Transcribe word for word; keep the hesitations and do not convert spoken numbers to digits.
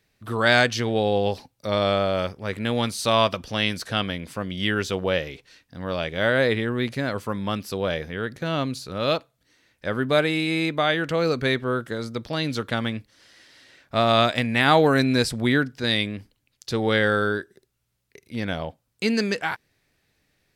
gradual, uh, like no one saw the planes coming from years away. And we're like, all right, here we come. Or from months away. Here it comes. Up. Oh, everybody buy your toilet paper because the planes are coming. Uh, and now we're in this weird thing to where, you know, in the... I,